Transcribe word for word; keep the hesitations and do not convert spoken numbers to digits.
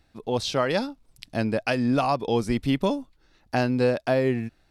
Australia, and I love Aussie people, and uh, I